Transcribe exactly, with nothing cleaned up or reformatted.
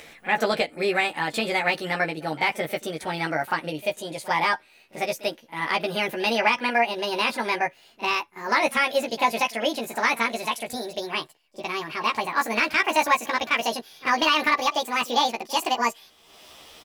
We're going to have to look at re-rank, uh, changing that ranking number, maybe going back to the fifteen to twenty number, or maybe fifteen just flat out. Because I just think, uh, I've been hearing from many a R A C member and many a national member that a lot of the time isn't because there's extra regions, it's a lot of time because there's extra teams being ranked. Keep an eye on how that plays out. Also, the non-conference S O S has come up in conversation. I'll admit I haven't caught up with the updates in the last few days, but the gist of it was